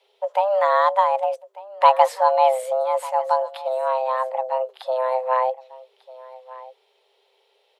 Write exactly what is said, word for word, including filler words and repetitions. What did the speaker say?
Não tem nada, eles não tem nada. Pega sua mesinha, seu banquinho, aí abre o banquinho, aí vai.